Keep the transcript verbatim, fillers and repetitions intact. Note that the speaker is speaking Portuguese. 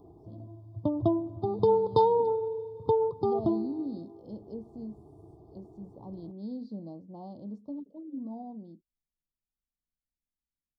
E aí, e- esses, esses alienígenas, né, eles têm até um nome.